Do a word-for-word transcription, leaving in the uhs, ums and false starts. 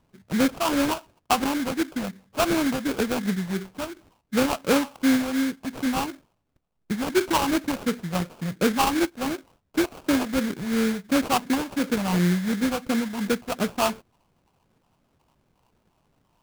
Vesaire. Adam dedi ki hemen dedi eve gideceksin ve ev suyunun içine bir tane pes atacaksın. Özellikle üç senedir pes atmayı çok önemli. Yedi rakamı buradaki esas